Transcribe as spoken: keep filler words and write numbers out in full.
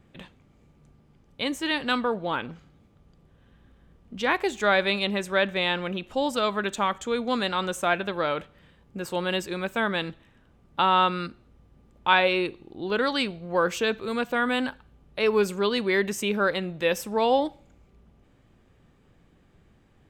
Incident number one. Jack is driving in his red van when he pulls over to talk to a woman on the side of the road. This woman is Uma Thurman. Um, I literally worship Uma Thurman. It was really weird to see her in this role.